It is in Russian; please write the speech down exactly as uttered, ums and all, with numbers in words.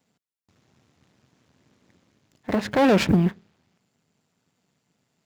Расскажешь мне?